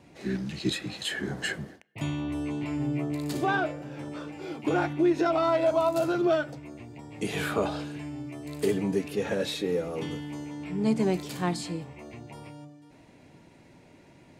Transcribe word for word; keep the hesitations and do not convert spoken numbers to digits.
Düğünde geceyi geçiriyormuşum. Lan! Bırakmayacağım ailemi, anladın mı? İrfan, elimdeki her şeyi aldı. Ne demek her şeyi?